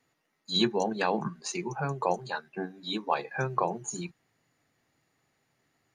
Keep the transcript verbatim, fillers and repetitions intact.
以往有唔少香港人誤以為香港自